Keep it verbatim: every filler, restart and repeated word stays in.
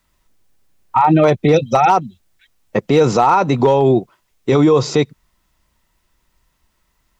Ah, não, é pesado. É pesado, igual eu e você